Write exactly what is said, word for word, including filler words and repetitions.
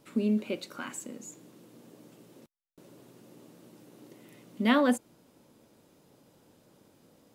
between pitch classes. Now let's